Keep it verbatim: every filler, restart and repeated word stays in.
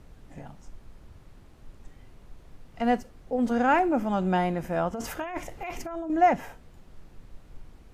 mijnenveld. En het ontruimen van het mijnenveld, dat vraagt echt wel om lef.